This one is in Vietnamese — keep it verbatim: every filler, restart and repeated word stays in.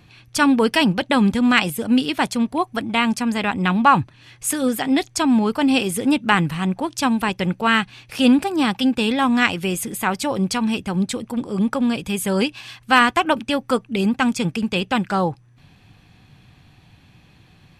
Trong bối cảnh bất đồng thương mại giữa Mỹ và Trung Quốc vẫn đang trong giai đoạn nóng bỏng, sự rạn nứt trong mối quan hệ giữa Nhật Bản và Hàn Quốc trong vài tuần qua khiến các nhà kinh tế lo ngại về sự xáo trộn trong hệ thống chuỗi cung ứng công nghệ thế giới và tác động tiêu cực đến tăng trưởng kinh tế toàn cầu.